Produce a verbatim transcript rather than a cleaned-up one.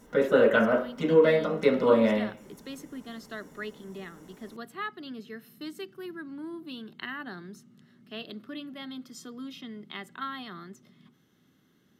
ไปเสิร์ชกันว่าที่นู่นแม่งต้องเตรียมตัวยังไง It's basically going to start breaking down because what's happening is you're physically removing atoms, okay, and putting them into solution as ions.